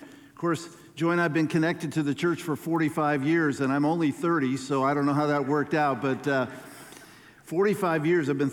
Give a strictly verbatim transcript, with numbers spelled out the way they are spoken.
Of course, Joy and I have been connected to the church for forty-five years, and I'm only thirty, so I don't know how that worked out, but uh, forty-five years I've been